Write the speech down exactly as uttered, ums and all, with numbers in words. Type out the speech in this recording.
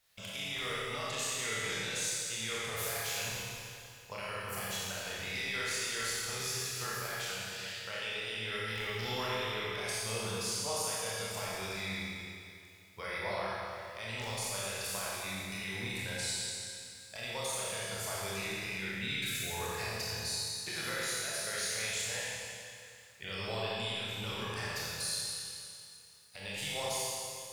in your, not just in your goodness, in your perfection, whatever perfection that may be, in your in your supposed perfection, right? In, in your in your glory, in your best moments, God's identified with you where you are, and He wants to identify with you in your weakness, and He wants to identify with you in your need for repentance. It's a very that's a very strange thing. You know, the one in need of no repentance, and if He wants